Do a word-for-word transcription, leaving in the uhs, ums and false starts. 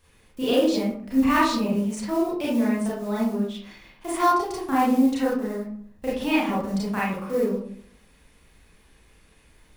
The agent, compassionating his total ignorance of the language, has helped him to find an interpreter, but can't help him to find a crew.